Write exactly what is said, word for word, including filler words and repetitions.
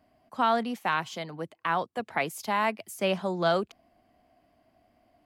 Quality fashion without the price tag. Say hello to